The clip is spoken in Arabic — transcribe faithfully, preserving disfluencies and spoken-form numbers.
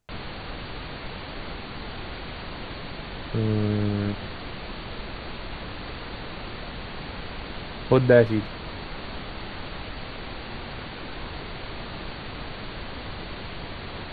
مم، خد ده يا سيدي.